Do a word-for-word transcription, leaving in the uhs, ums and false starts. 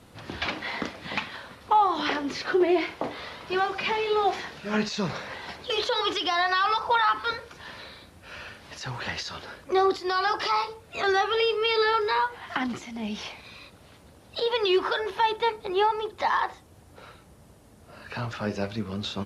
Oh, Hans, come here. You okay, love? You all right, son? You told me to get her now. Look what happened. It's okay, son. No, it's not okay. You'll never leave me alone now. Anthony. Even you couldn't fight them, and you're me dad. I can't fight everyone, son.